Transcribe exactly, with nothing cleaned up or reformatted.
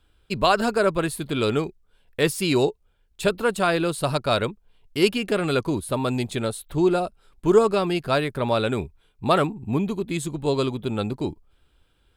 ఈ బాధాకర పరిస్థితుల్లోనూ ఎస్సీఓ ఛత్రఛాయలో సహకారం, ఏకీకరణలకు సంబంధించిన స్థూల, పురోగామి కార్యక్రమాలను మనం ముందుకు తీసుకుపోగలుగుతున్నందుకు